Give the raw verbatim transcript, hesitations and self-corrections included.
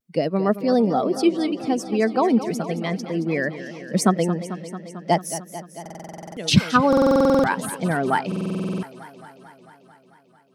good when we're feeling low, it's usually because we are going through something mentally weird or something that's challenging us in our life.